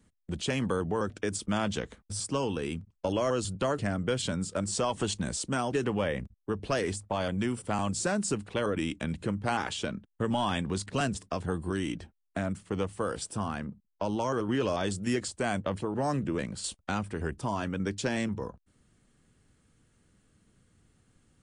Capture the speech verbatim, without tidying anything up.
The chamber worked its magic. Slowly, Alara's dark ambitions and selfishness melted away, replaced by a newfound sense of clarity and compassion. Her mind was cleansed of her greed, and for the first time, Alara realized the extent of her wrongdoings. After her time in the chamber,